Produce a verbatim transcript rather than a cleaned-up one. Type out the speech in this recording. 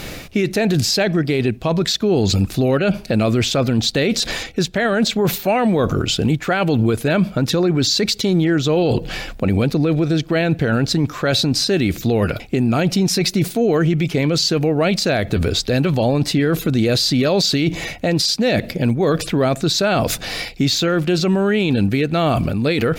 He attended segregated public schools in Florida and other southern states. His parents were farm workers, and he traveled with them until he was sixteen years old, when he went to live with his grandparents in Crescent City, Florida. In nineteen sixty-four, he became a civil rights activist and a volunteer for the S C L C and S N C C and worked throughout the South. He served as a Marine in Vietnam and later